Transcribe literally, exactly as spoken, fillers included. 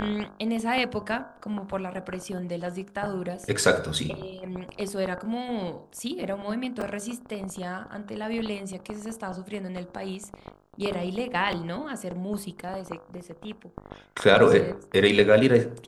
mm, en esa época, como por la represión de las dictaduras, Exacto, sí. em, eso era como, sí, era un movimiento de resistencia ante la violencia que se estaba sufriendo en el país y era ilegal, ¿no? Hacer música de ese, de ese tipo. Claro, e- Entonces, era ilegal y era,